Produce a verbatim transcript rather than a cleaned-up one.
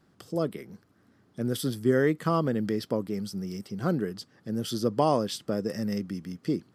plugging. And this was very common in baseball games in the eighteen hundreds, and this was abolished by the N A B B P.